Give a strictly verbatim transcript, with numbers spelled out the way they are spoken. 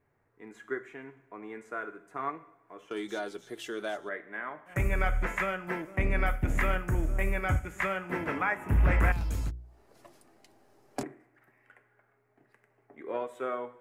inscription on the inside of the tongue. I'll show you guys a picture of that right now. Hanging out the sunroof, hanging out the sunroof, hanging out the sunroof, the license plate. You also